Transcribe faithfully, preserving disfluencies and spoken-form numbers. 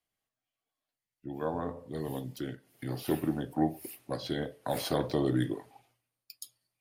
Jugava de davanter i el seu primer club va ser el Celta de Vigo.